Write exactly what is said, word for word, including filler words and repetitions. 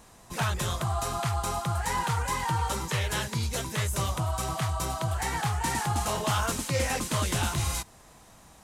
가면 언제나 네 곁에서 너와 함께 할 거야.